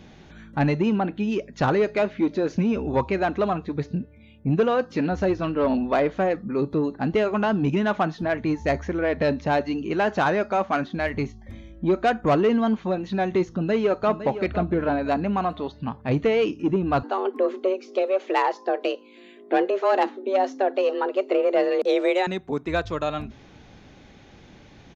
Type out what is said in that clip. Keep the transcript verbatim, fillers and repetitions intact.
అనేది మనకి చాలా యొక్క ఫీచర్స్ని ఒకే దాంట్లో మనకు చూపిస్తుంది. ఇందులో చిన్న సైజ్ ఉండడం, వైఫై, బ్లూటూత్, అంతేకాకుండా మిగిలిన ఫంక్షనాలిటీస్, యాక్సిలరేటర్, ఛార్జింగ్, ఇలా చాలా యొక్క ఫంక్షనాలిటీస్, ఈ యొక్క ట్వెల్వ్ ఇన్ వన్ ఫంక్షనాలిటీస్ కింద ఈ యొక్క పాకెట్ కంప్యూటర్ అనే దాన్ని మనం చూస్తున్నాం. అయితే ఇది మొత్తం two fifty six KB flash తోటి ట్వంటీ ఫోర్ ఎఫ్పిఎస్ తోటి మనకి త్రీ డీ రిజల్యూషన్. ఈ వీడియోని పూర్తిగా చూడాలని